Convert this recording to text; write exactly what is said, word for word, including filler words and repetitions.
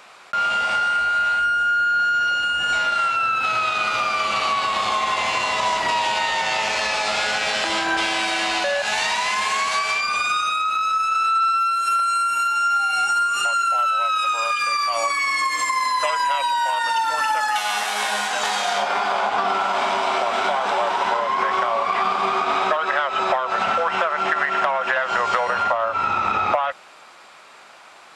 Garden House Apartments, four seven two East College Avenue, building fire.